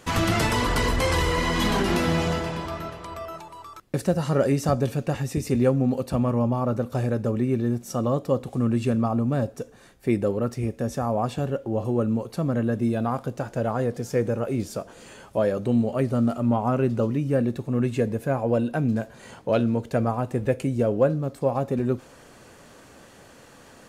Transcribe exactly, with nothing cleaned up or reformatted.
افتتح الرئيس عبد الفتاح السيسي اليوم مؤتمر ومعرض القاهرة الدولي للاتصالات وتكنولوجيا المعلومات في دورته التاسعة عشر، وهو المؤتمر الذي ينعقد تحت رعاية السيد الرئيس، ويضم أيضا معارض دولية لتكنولوجيا الدفاع والأمن والمجتمعات الذكية والمدفوعات الإلكترونية